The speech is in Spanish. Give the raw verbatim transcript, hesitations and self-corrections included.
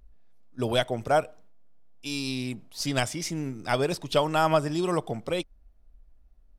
lo voy a comprar. Y sin así, sin haber escuchado nada más del libro, lo compré.